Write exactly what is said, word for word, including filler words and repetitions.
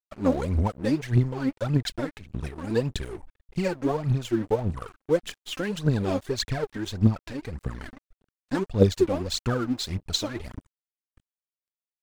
knowing what danger he might unexpectedly run into. He had drawn his revolver, which, strangely enough, his captors had not taken from him, and placed it on the stern seat beside him.